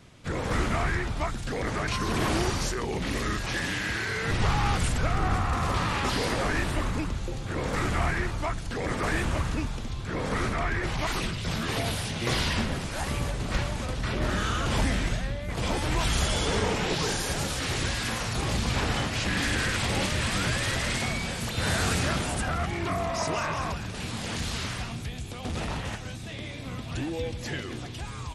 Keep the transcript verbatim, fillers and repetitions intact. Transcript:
Duel two.